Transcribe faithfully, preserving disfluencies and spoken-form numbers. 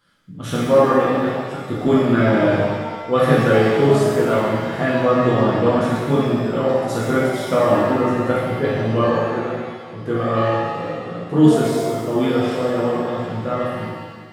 عشان بره تكون آه، واخد زي كورس كده او امتحان برضه، اللي هو مش تكون رحت سافرت تشتغل على طول، لازم تاخد تقدم بره وكده، وتبقى بروسس طويلة شوية برضه عشان تعرف